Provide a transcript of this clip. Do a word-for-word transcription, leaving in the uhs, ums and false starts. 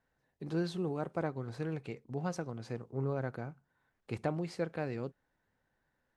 Entonces es un lugar para conocer en el que vos vas a conocer un lugar acá que está muy cerca de otro